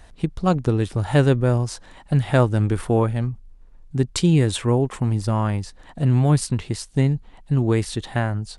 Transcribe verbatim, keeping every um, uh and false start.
He plucked the little heather bells and held them before him. The tears rolled from his eyes and moistened his thin and wasted hands.